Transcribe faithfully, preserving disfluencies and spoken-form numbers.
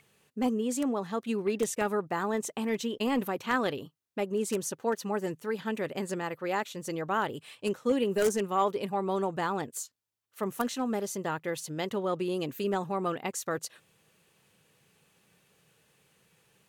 Magnesium will help you rediscover balance, energy, and vitality. Magnesium supports more than three hundred enzymatic reactions in your body, including those involved in hormonal balance. From functional medicine doctors to mental well-being and female hormone experts,